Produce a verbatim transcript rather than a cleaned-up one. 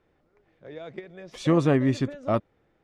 Все зависит от